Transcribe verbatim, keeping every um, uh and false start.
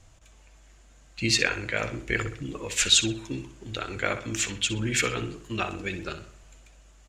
Diese Angaben beruhen auf Versuchen und Angaben von Zulieferern und Anwendern.